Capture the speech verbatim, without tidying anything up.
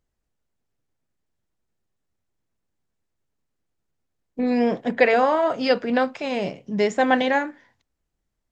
Mm, creo y opino que de esa manera